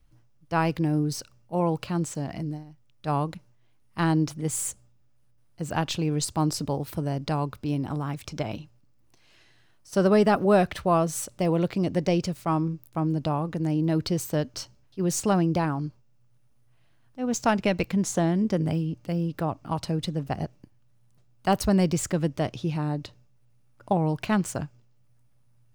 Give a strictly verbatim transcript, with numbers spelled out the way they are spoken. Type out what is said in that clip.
diagnose oral cancer in their dog, and this is actually responsible for their dog being alive today. So the way that worked was they were looking at the data from, from the dog, and they noticed that he was slowing down. They were starting to get a bit concerned, and they, they got Otto to the vet. That's when they discovered that he had oral cancer.